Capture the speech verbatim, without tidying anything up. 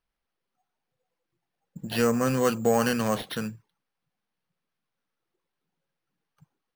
German was born in Austin.